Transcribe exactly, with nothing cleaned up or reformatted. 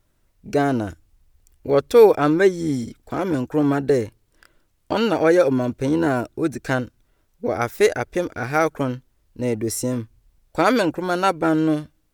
Ghana. Wɔtoo amba yi Kwame Nkrumah dɛ ɔno na ɔyɛ ɔmanpanyin a odi kan wɔ afe apem aha akron na aduosia mu. Kwame Nkrumah n'aban no